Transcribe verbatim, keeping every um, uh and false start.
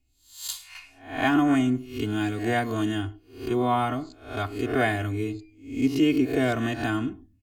Eno weng kingalogi agonya ki woro dok kitwerogi gitye ki kero me tam